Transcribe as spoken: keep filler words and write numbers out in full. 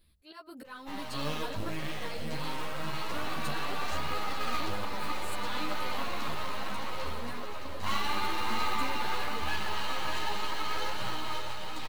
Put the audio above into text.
club ground जी मरम्मत कराई